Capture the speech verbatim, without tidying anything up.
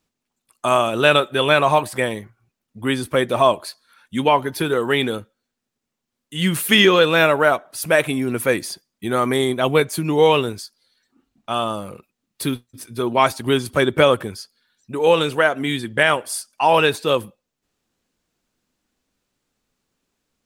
uh, Atlanta, the Atlanta Hawks game. Grizzlies played the Hawks. You walk into the arena, you feel Atlanta rap smacking you in the face. You know what I mean? I went to New Orleans uh, to, to watch the Grizzlies play the Pelicans. New Orleans rap music, bounce, all that stuff.